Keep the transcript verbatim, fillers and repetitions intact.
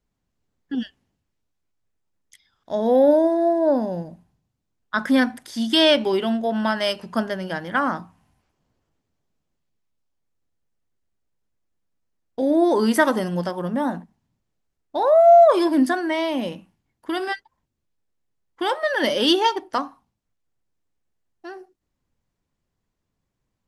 응. 어. 아, 그냥 기계 뭐 이런 것만에 국한되는 게 아니라? 오, 의사가 되는 거다, 그러면? 오, 이거 괜찮네. 그러면, 그러면은 A 해야겠다. 응?